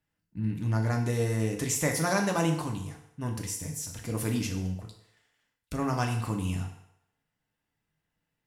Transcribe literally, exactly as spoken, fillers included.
una grande tristezza, una grande malinconia, non tristezza, perché ero felice comunque, però una malinconia.